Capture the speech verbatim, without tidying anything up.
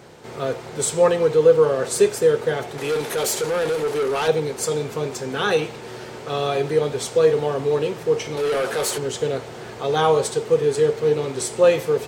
Uh, this morning we'll deliver our sixth aircraft to the end customer, and it will be arriving at Sun and Fun tonight uh, and be on display tomorrow morning. Fortunately, our customer is going to allow us to put his airplane on display for a few